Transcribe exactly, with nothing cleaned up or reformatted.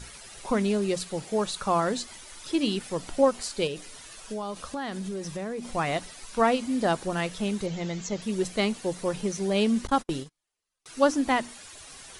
Cornelius for horse cars, Kitty for pork steak, while Clem, who is very quiet, brightened up when I came to him and said he was thankful for his lame puppy. Wasn't that